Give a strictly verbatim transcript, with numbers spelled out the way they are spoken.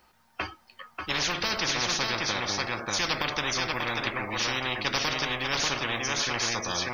I risultati sono stati alterni, sia da parte dei concorrenti più vicini che da parte di diverse organizzazioni statali.